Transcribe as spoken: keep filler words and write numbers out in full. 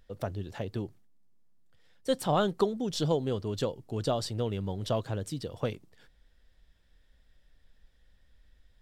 反对的态度。在草案公布之后没有多久，国教行动联盟召开了记者会。